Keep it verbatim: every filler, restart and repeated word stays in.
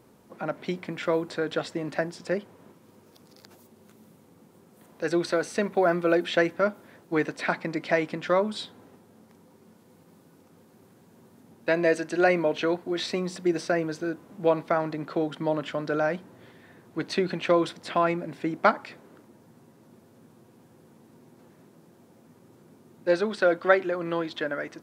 and a peak control to adjust the intensity. There's also a simple envelope shaper with attack and decay controls. Then there's a delay module, which seems to be the same as the one found in Korg's Monotron delay, with two controls for time and feedback. There's also a great little noise generator